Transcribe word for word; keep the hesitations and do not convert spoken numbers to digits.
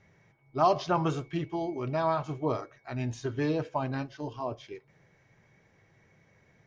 Large numbers of people were now out of work and in severe financial hardship.